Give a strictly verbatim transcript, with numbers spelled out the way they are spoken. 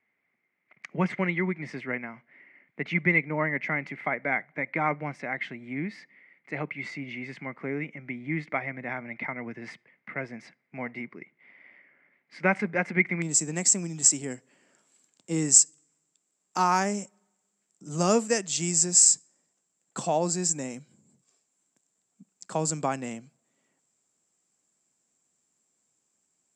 What's one of your weaknesses right now that you've been ignoring or trying to fight back that God wants to actually use to help you see Jesus more clearly and be used by him and to have an encounter with his presence more deeply? So that's a, that's a big thing we need to see. The next thing we need to see here is I love that Jesus calls his name, calls him by name.